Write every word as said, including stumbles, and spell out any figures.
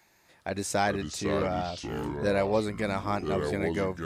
I decided, I decided to, uh, to uh, that I wasn't going to hunt and I was going to go